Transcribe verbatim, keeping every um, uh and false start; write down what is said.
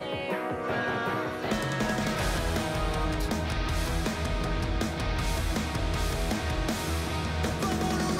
Como un